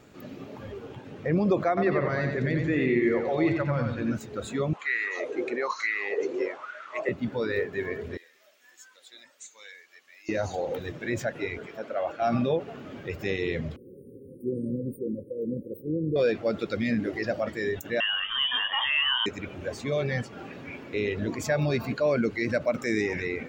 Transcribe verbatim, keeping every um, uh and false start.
El mundo cambia permanentemente y hoy estamos en una situación que, que creo que, que este tipo de, de, de situaciones, este tipo de, de medidas o de empresa que, que está trabajando, este, tiene un análisis de mercado muy profundo de cuanto también lo que es la parte de entrega de tripulaciones, eh, lo que se ha modificado en lo que es la parte de, de,